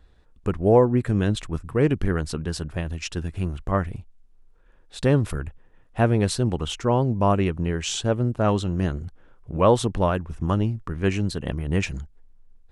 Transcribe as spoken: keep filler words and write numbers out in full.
but war recommenced with great appearance of disadvantage to the king's party. Stamford, having assembled a strong body of near seven thousand men, well supplied with money, provisions, and ammunition,